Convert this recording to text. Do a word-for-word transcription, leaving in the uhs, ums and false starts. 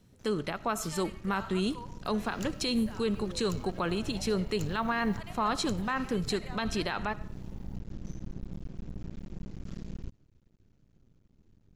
Tử đã qua sử dụng ma túy. Ông Phạm Đức Trinh, quyền Cục trưởng Cục Quản lý Thị trường tỉnh Long An, Phó trưởng Ban Thường trực Ban Chỉ đạo Ban